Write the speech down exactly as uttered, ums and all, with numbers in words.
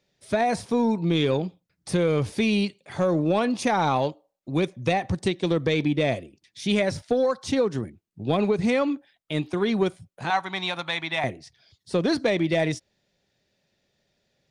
fast food meal to feed her one child with that particular baby daddy. She has four children, one with him and three with however many other baby daddies. So this baby daddy's